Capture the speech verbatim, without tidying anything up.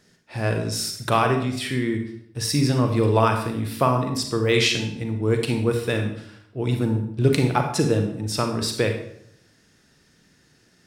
has guided you through a season of your life and you found inspiration in working with them or even looking up to them in some respect,